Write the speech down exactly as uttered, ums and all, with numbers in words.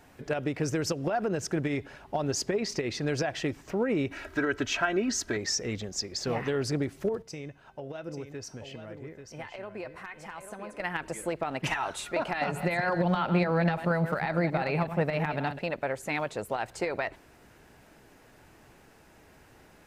Uh, because there's eleven that's going to be on the space station. There's actually three that are at the Chinese Space Agency. So yeah. there's going to be fourteen, eleven with this mission right here. Yeah, it'll be a packed house. Someone's going to have to sleep on the couch because there will not be enough room for everybody. Hopefully they have enough peanut butter sandwiches left too. But